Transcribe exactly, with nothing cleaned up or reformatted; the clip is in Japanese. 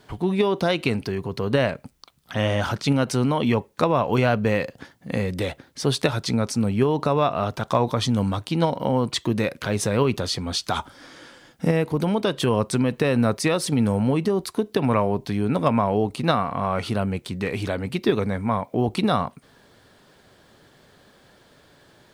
職業体験ということで、えー、はちがつのよっかは小矢部で、そしてはちがつのようかは高岡市の牧野地区で開催をいたしました。えー、子どもたちを集めて夏休みの思い出を作ってもらおうというのが、まあ大きなひらめきで、ひらめきというかね、まあ大きな